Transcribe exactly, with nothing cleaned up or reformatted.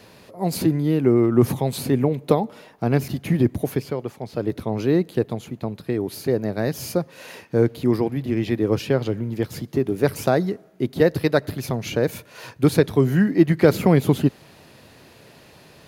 enseigné le, le français longtemps à l'Institut des professeurs de France à l'étranger, qui est ensuite entré au C N R S, euh, qui aujourd'hui dirigeait des recherches à l'Université de Versailles et qui est rédactrice en chef de cette revue Éducation et Société.